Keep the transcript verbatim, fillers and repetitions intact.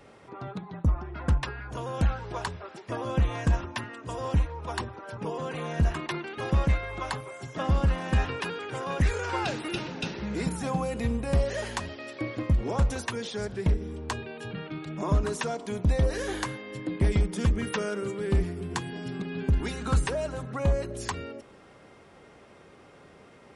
It's your wedding day. What a special day. On a Saturday, yeah, you took me far away. We go celebrate.